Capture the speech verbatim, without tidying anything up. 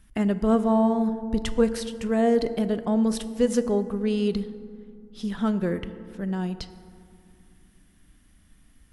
And above all, betwixt dread and an almost physical greed, he hungered for night.